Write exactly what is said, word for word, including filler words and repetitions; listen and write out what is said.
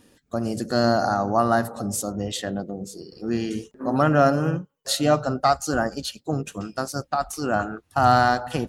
关于这个啊 wildlife conservation 的东西，因为我们人需要跟大自然一起共存，但是大自然它可以